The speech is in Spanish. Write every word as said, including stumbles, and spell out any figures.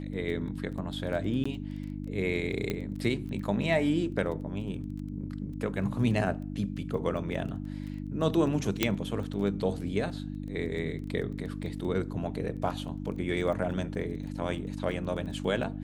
eh, fui a conocer ahí, eh, sí, y comí ahí, pero comí, creo que no comí nada típico colombiano. No tuve mucho tiempo, solo estuve dos días, eh, que, que, que estuve como que de paso, porque yo iba realmente, estaba, estaba yendo a Venezuela,